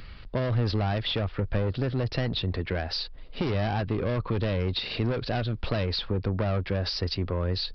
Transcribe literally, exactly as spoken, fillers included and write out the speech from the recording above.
All his life Joffre paid little attention to dress. Here, at the awkward age, he looked out of place with the well-dressed city boys.